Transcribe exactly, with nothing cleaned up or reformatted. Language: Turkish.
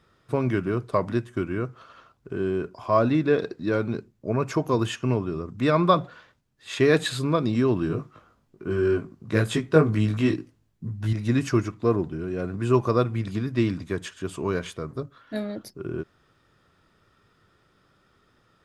telefon görüyor, tablet görüyor. Ee, haliyle yani ona çok alışkın oluyorlar. Bir yandan şey açısından iyi oluyor. Ee, gerçekten bilgi bilgili çocuklar oluyor. Yani biz o kadar bilgili değildik açıkçası o yaşlarda. Evet. Ee,